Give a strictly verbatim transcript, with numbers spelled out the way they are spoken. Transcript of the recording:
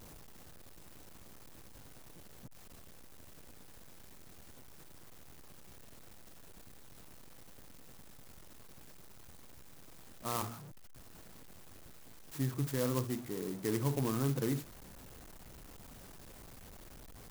Ah, sí escuché algo así que, que dijo como en una entrevista.